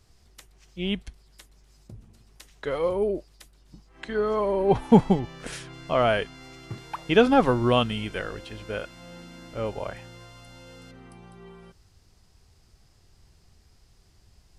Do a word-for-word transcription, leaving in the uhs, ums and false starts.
Eep. Go. Go. Alright. He doesn't have a run either, which is a bit... Oh boy.